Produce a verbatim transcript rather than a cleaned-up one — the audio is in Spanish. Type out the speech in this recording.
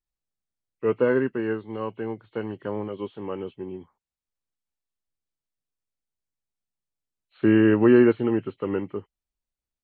Pero te da gripe y es, no, tengo que estar en mi cama unas dos semanas mínimo. Sí, voy a ir haciendo mi testamento.